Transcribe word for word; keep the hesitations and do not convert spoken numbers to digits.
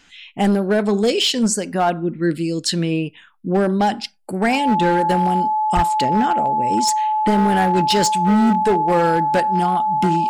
And the revelations that God would reveal to me were much grander than when, often, not always, than when I would just read the word but not be